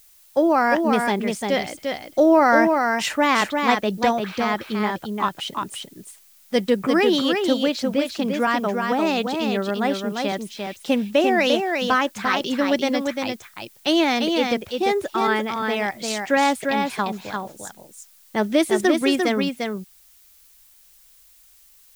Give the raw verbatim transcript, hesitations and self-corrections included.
or, or misunderstood, misunderstood or, or trapped, trapped like they don't, like they have, don't enough, have enough options. options. The degree, the degree to which to this can, this drive, can drive a wedge, wedge in your relationships, in your relationships can, vary can vary by type, by type even, within, even a within a type. And, and it, depends it depends on, on their, their stress, stress and health, and health levels. levels. Now, this now, is the this reason, is the reason